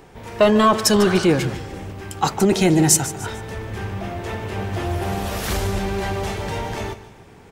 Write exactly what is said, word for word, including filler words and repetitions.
Ben ne yaptığımı biliyorum. Aklını kendine sakla.